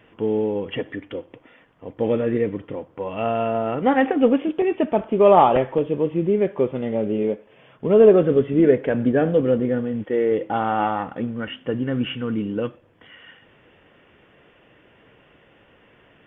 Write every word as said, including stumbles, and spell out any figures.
troppo, cioè più troppo, ho poco da dire purtroppo. Uh, no, nel senso questa esperienza è particolare, ha cose positive e cose negative. Una delle cose positive è che abitando praticamente a, in una cittadina vicino Lille,